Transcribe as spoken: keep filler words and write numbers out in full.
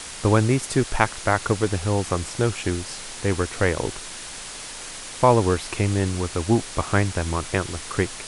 But when these two packed back over the hills on snowshoes, they were trailed. Followers came in with a whoop behind them on Antler Creek.